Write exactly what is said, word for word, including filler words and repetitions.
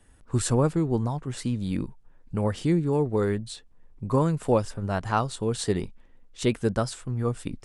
Whosoever will not receive you, nor hear your words, going forth from that house or city, shake the dust from your feet.